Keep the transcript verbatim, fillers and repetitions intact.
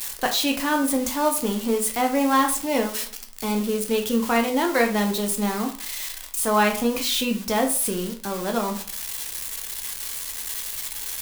But she comes and tells me his every last move, and he's making quite a number of them just now, so I think she does see a little.